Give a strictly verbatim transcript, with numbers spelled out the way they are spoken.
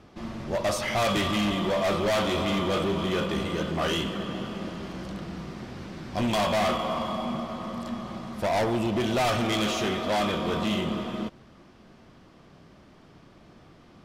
व अस्हाबिही व अज़वाजिही व ज़ुर्रियतिही अजमाईन। अम्मा बाद फ़अऊज़ु बिल्लाहि मिनश शैतानिर रजीम।